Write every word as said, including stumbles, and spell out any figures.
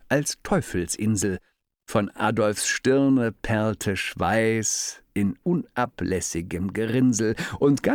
als Teufelsinsel. Von Adolfs Stirne perlte Schweiß in unablässigem Gerinnsel, und